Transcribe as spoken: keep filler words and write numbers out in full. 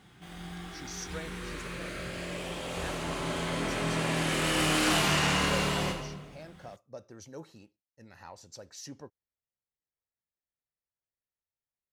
She's strength. She's the handcuffed, but there's no heat in the house. It's like super